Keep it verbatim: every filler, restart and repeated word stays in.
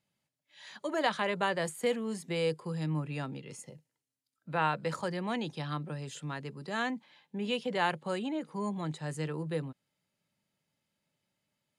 او بالاخره بعد از سه روز به کوه موریا میرسه و به خادمانی که همراهش اومده بودن میگه که در پایین کوه منتظر او بمونه.